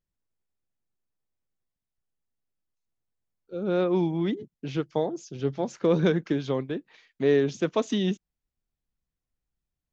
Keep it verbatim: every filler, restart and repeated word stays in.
Euh, oui, je pense. Je pense que, que j'en ai. Mais je sais pas si...